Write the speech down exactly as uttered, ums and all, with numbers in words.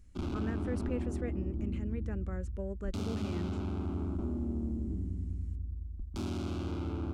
On that first page was written, in Henry Dunbar's bold, legible hand,